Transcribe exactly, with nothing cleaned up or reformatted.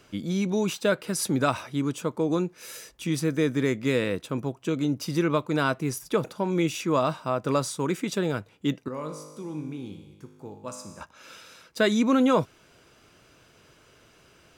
이 부 시작했습니다. 이 부 첫 곡은 G세대들에게 전폭적인 지지를 받고 있는 아티스트죠. 톰미 씨와 들라소리 피처링한 It Runs Through Me 듣고 왔습니다. 자, 이 부는요.